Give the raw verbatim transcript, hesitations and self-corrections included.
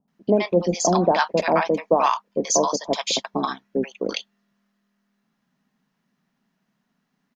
met with his own doctor Arthur Brock is also touched upon briefly.